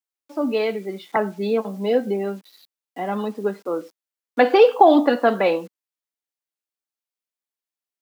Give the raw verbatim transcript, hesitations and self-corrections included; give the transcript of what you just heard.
açougueiros, eles faziam, meu Deus, era muito gostoso. Mas você encontra também.